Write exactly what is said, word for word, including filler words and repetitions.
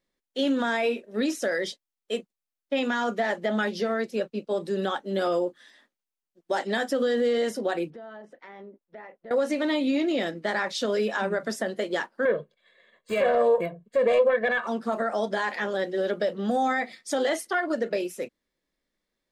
in my research, it came out that the majority of people do not know what Nutrilite is, what it does, and that there was even a union that actually uh, represented Yacht Crew. Yeah, so yeah. today we're going to uncover all that and learn a little bit more. So let's start with the basics.